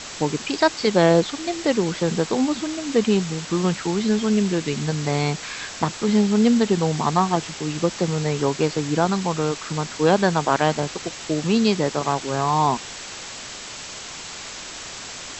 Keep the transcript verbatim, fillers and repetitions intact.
거기 피자집에 손님들이 오시는데 너무 손님들이 뭐 물론 좋으신 손님들도 있는데 나쁘신 손님들이 너무 많아 가지고 이것 때문에 여기에서 일하는 거를 그만둬야 되나 말아야 되나 쪼끔 고민이 되더라고요.